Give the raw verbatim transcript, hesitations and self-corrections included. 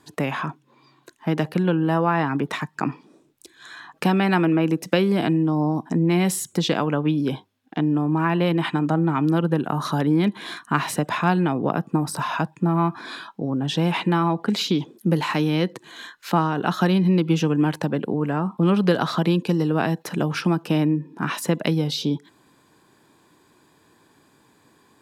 مرتاحة. هيدا كله اللاوعي عم بيتحكم. كمان من ميلة بي إنه الناس بتجي أولوية، إنه ما عليه نحن نضلنا عم نرضي الآخرين على حساب حالنا ووقتنا وصحتنا ونجاحنا وكل شيء بالحياة. فالآخرين هن بيجوا بالمرتبة الأولى، ونرضي الآخرين كل الوقت لو شو ما كان على حساب أي شيء.